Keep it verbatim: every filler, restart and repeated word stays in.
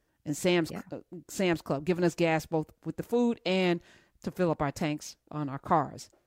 and Sam's yeah. uh, Sam's Club, giving us gas both with the food and to fill up our tanks on our cars.